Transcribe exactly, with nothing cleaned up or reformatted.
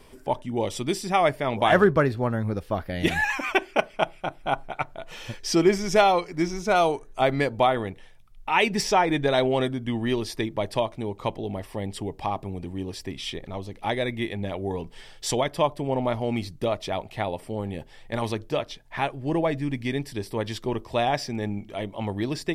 fuck you are. So this is how I found well, Byron. Everybody's wondering who the fuck I am. So this is how this is how I met Byron. I decided that I wanted to do real estate by talking to a couple of my friends who were popping with the real estate shit. And I was like, I got to get in that world. So I talked to one of my homies, Dutch, out in California. And I was like, Dutch, how, what do I do to get into this? Do I just go to class and then I, I'm a real estate